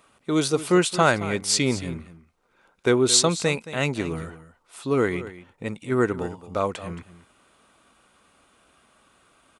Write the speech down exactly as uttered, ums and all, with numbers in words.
It was the first time he had seen him. There was something angular, flurried, and irritable about him.